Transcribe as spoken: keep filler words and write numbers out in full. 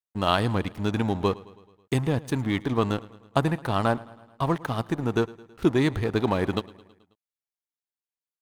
നായ മരിക്കുന്നതിനു മുമ്പ് എന്റെ അച്ഛൻ വീട്ടിൽ വന്ന് അതിനെ കാണാൻ അവൾ കാത്തിരുന്നത് ഹൃദയഭേദകമായിരുന്നു.